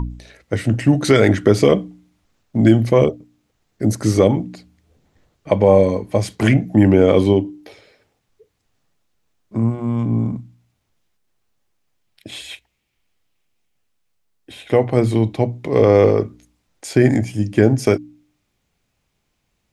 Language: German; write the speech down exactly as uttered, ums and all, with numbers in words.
Weil ich finde klug sein eigentlich besser, in dem Fall, insgesamt. Aber was bringt mir mehr? Also, mh, ich, ich glaube also Top äh, zehn Intelligenz.